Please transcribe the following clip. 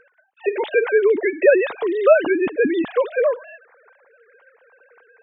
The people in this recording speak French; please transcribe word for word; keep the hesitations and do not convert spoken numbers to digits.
C'est pour cette raison que derrière l'image des amis sorcelants.